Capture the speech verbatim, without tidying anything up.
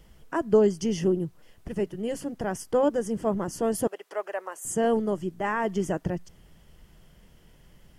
a dois de junho. O prefeito Nilson traz todas as informações sobre programação, novidades, atrativos.